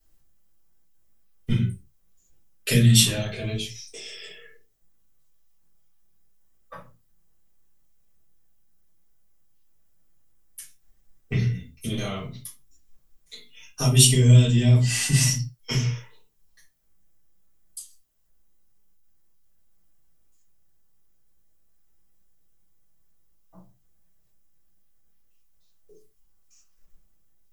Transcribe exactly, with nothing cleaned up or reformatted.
Hm. Kenne ich, ja, kenne ich. Mhm. Ja, habe ich gehört, ja.